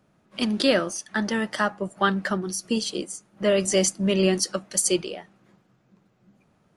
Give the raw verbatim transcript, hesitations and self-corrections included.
In gills, under a cap of one common species, there exist millions of basidia.